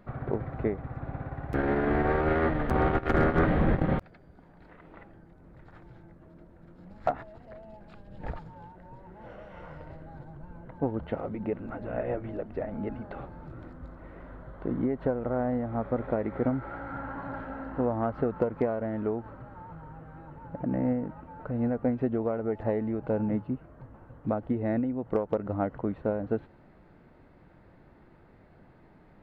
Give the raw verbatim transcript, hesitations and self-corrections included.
Okay वो चाबी गिर ना जाए, अभी लग जाएंगे नहीं तो। तो ये चल रहा है यहाँ पर कार्यक्रम। तो वहाँ से उतर के आ रहे हैं लोग, यानी कहीं ना कहीं से जुगाड़ बैठाए ली उतरने की, बाकी है नहीं वो प्रॉपर घाट कोई सा ऐसा